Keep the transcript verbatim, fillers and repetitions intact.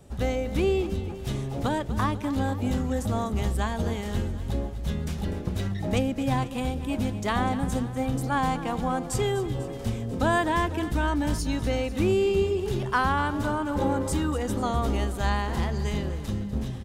Baby, but I can love you as long as I live. Maybe I can't give you diamonds and things like I want to, but I can promise you, baby, I'm gonna want to as long as I live.